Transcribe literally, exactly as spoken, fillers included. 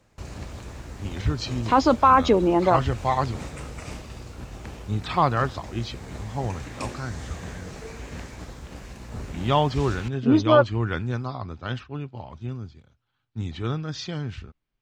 你是七年，他是八九年的，他是八九年的，你差点早一起零后了，你要干什么呀？你要求人家这，要求人家那的，咱说句不好听的姐，你觉得那现实？